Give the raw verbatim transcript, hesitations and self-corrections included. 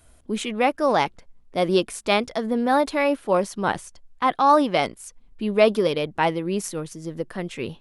We should recollect that the extent of the military force must, at all events, be regulated by the resources of the country.